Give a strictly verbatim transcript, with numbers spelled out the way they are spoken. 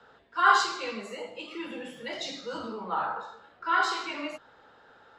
Kan şekerimizin iki yüzün üstüne çıktığı durumlardır. Kan şekerimiz